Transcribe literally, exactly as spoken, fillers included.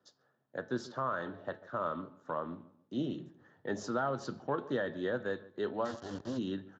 at this time had come from Eve. And so that would support the idea that it was indeed